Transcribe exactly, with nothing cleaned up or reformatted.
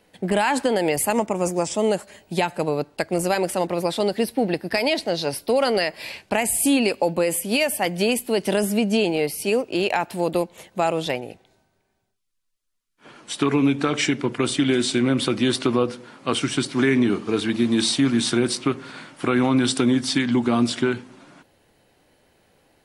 гражданами самопровозглашенных, якобы вот так называемых самопровозглашенных республик. И, конечно же, стороны просили ОБСЕ содействовать разведению сил и отводу вооружений. Стороны также попросили СММ содействовать осуществлению разведения сил и средств в районе станицы Люганская